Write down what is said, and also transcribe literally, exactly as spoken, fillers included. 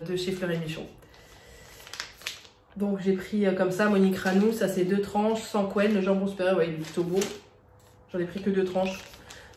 de chez Fleury Michon. Donc j'ai pris comme ça Monique Ranou, ça c'est deux tranches sans couenne. Le jambon supérieur, ouais, il est plutôt beau. J'en ai pris que deux tranches.